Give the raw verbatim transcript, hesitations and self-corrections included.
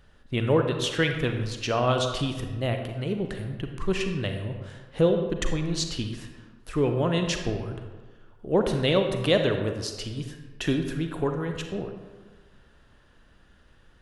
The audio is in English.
The inordinate strength of his jaws, teeth, and neck enabled him to push a nail held between his teeth through a one-inch board, or to nail together with his teeth two three-quarter inch board.